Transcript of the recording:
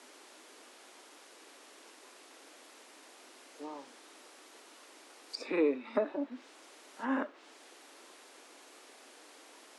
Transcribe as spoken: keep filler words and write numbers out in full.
Wow. Sí.